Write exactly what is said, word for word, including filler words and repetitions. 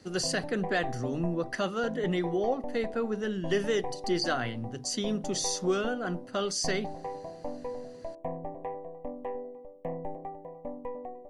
The second bedroom were covered in a wallpaper with a livid design that seemed to swirl and pulsate.